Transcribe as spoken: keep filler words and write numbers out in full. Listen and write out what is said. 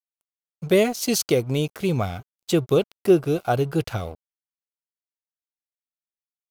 बे चीजकेकनि क्रिमआ जोबोद गोगो आरो गोथाव।